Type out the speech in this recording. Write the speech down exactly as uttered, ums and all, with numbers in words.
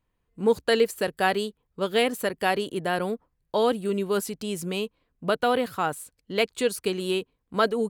مختلف سرکاری و غیر سرکاری اداروں اور یونیورسٹیز میں بطور خاص لیکچرز کے لیے مدعو